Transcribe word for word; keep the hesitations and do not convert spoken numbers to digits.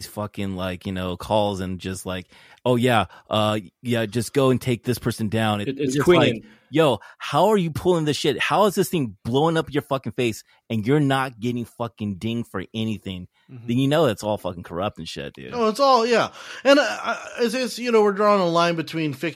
fucking like, you know, calls and just like, oh yeah, uh, yeah, just go and take this person down. It, it, it's it's like, yo, how are you pulling this shit? How is this thing blowing up your fucking face and you're not getting fucking dinged for anything? Mm-hmm. Then you know it's all fucking corrupt and shit, dude. Oh, it's all, yeah. And uh, it's, it's, you know, we're drawing a line between fiction